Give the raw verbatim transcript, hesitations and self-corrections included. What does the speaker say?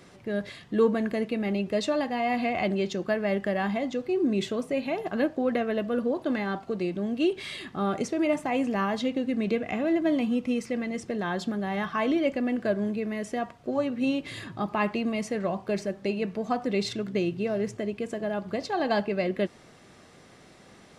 लो बन करके मैंने गजरा लगाया है एंड ये चोकर वेयर करा है जो कि मीशो से है। अगर कोड अवेलेबल हो तो मैं आपको दे दूँगी। इस पर मेरा साइज़ लार्ज है क्योंकि मीडियम अवेलेबल नहीं थी, इसलिए मैंने इस पर लार्ज मंगाया। हाईली रिकमेंड करूँगी मैं इसे, आप कोई भी पार्टी में इसे रॉक कर सकते हैं, ये बहुत रिच लुक देगी। और इस तरीके से अगर आप गजरा लगा के वेयर कर